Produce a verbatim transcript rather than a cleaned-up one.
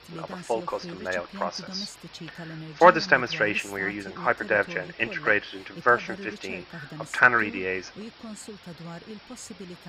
of a full custom layout process. For this demonstration we are using HyperDevGen integrated into version fifteen of Tanner E D As